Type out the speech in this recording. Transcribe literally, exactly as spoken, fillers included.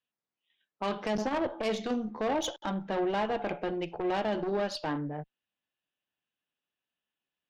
El casal és d'un cos amb teulada perpendicular a dues bandes.